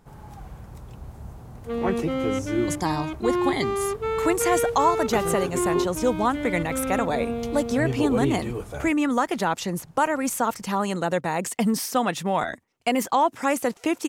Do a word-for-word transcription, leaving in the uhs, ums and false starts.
I want to take the zoo. Style with Quince. Quince has all the jet-setting essentials you'll want for your next getaway, like European yeah, linen, premium luggage options, buttery soft Italian leather bags, and so much more. And is all priced at fifty